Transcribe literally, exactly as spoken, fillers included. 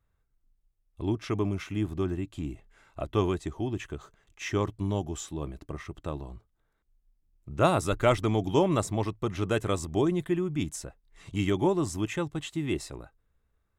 «Лучше бы мы шли вдоль реки, а то в этих улочках черт ногу сломит», — прошептал он. «Да, за каждым углом нас может поджидать разбойник или убийца». Ее голос звучал почти весело.